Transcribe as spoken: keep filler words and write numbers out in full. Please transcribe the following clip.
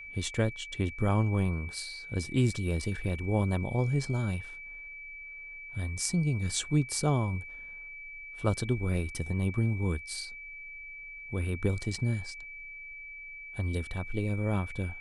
He stretched his brown wings as easily as if he had worn them all his life, and singing a sweet song, fluttered away to the neighbouring woods, where he built his nest, and lived happily ever after.